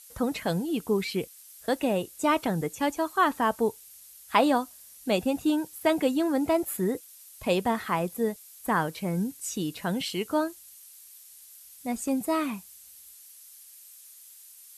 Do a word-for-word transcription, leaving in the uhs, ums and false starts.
童成语故事和给家长的悄悄话发布，还有每天听三个英文单词，陪伴孩子早晨起床时光。那现在